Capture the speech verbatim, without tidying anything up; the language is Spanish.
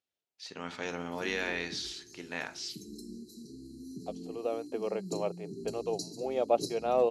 Si no me falla la memoria, es Gilneas. Absolutamente correcto, Martín. Te noto muy apasionado